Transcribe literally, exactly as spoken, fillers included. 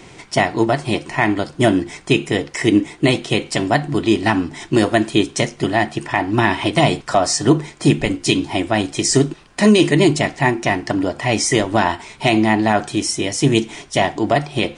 จากอุบัติเหตุทางรถยนต์ที่เกิดขึ้นในเขตจังหวัดบุรีรัมย์เมื่อวันที่เจ็ดตุลาที่ผ่านมาให้ได้ข้อสรุปที่เป็นจริงให้ไวที่สุดทั้งนี้ก็เนื่องจากทางการตำรวจไทยเชื่อว่าแรงงานลาวที่เสียชีวิตจากอุบัติเหตุ